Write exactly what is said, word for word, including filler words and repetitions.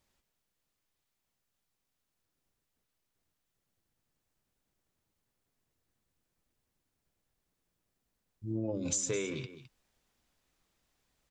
Hum, sei.